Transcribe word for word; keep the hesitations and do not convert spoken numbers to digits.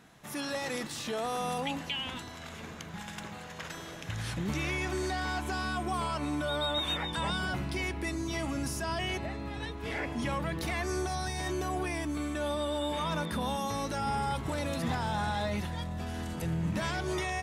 To let it show. And even as I wander, I'm keeping you in sight. You're a candle in the window on a cold dark winter's night. And I'm